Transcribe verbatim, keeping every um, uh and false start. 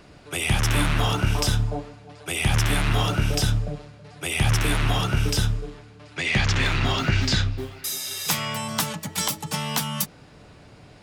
Miért bemond? Miért bemond? Miért bemond? Miért bemond?